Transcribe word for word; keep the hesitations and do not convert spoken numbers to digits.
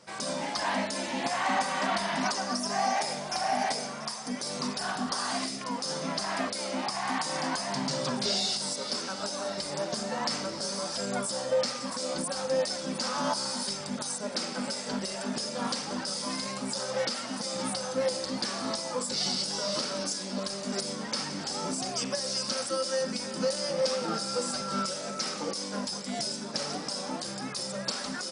Você que